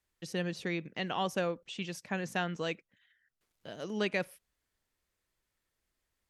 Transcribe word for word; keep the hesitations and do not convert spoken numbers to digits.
symmetry, and also she just kind of sounds like uh, like a